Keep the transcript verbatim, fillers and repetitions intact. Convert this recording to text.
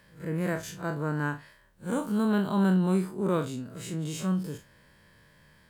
Premiera przypadła na rok nomen omen moich urodzin, osiemdziesiąty